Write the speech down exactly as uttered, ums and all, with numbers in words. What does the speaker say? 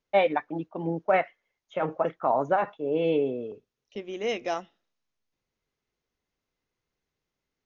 bella, quindi comunque c'è un qualcosa che Che vi lega.